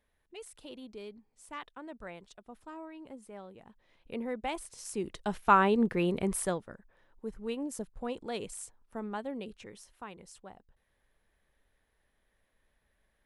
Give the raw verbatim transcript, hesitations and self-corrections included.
Miss Katydid sat on the branch of a flowering azalea, in her best suit of fine green and silver, with wings of point lace from Mother Nature's finest web.